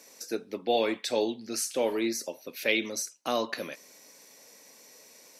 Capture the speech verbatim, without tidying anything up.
that the boy told the stories of the famous alchemist.